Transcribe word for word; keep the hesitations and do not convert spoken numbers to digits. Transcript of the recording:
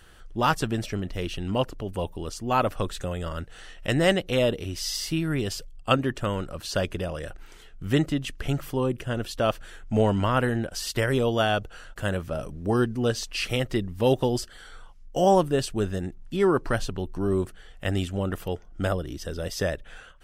Lots of instrumentation, multiple vocalists, a lot of hooks going on, and then add a serious undertone of psychedelia. Vintage Pink Floyd kind of stuff, more modern Stereolab kind of uh, wordless, chanted vocals. All of this with an irrepressible groove and these wonderful melodies, as I said.